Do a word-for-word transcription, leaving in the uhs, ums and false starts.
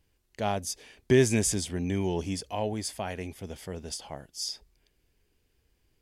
God's business is renewal. He's always fighting for the furthest hearts.